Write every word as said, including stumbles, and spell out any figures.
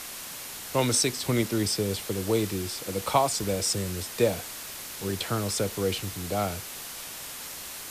Romans six twenty-three says, "For the wages or the cost of that sin is death, or eternal separation from God."